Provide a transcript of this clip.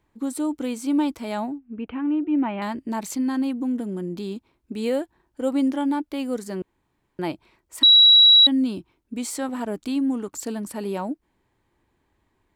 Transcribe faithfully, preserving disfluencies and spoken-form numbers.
जिगुजौ ब्रैजि मायथाइयाव, बिथांनि बिमाया नारसिन्नानै बुंदोंमोन दि बियो रबिन्द्रनाथ टैग'रजों गायसनजानाय शान्तिनिकेतननि बिश्व भारती मुलुग सोलोंसालियाव फरायनो हागोन।